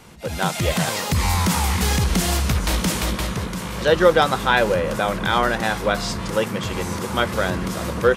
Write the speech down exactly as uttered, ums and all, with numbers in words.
but not be a hassle. As I drove down the highway about an hour and a half west to Lake Michigan with my friends on the first